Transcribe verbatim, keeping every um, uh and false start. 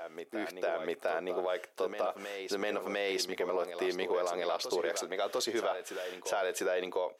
mitään, yhtään niin mitään, niin kuin vaikka tota, The Men of Maze, mikä me luettiin Miku Elangel Asturiaksi, mikä on tosi hyvä. Sääli, että sitä ei niin kuin